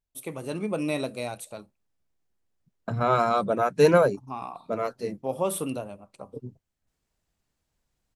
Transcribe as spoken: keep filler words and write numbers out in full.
उसके भजन भी बनने लग गए आजकल। हाँ हाँ बनाते हैं ना भाई, हाँ, बनाते हैं। बहुत सुंदर है मतलब।